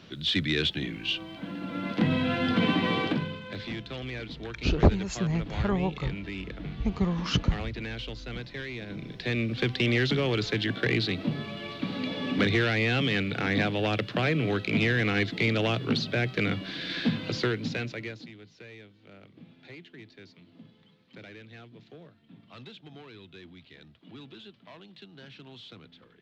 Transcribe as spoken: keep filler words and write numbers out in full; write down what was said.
C B S News. If you told me I was working for the Department of Army in the um, Arlington National Cemetery and ten, fifteen years ago, I would have said you're crazy. But here I am, and I have a lot of pride in working here, and I've gained a lot of respect and a, a certain sense, I guess you would say, of uh, patriotism that I didn't have before. On this Memorial Day weekend, we'll visit Arlington National Cemetery.